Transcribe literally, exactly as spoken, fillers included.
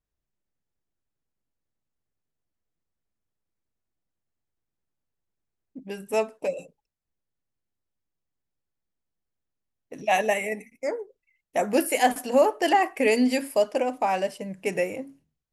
بالظبط. لا لا يعني فاهم؟ لا بصي، اصل هو طلع كرنج في فترة فعلشان كده يعني.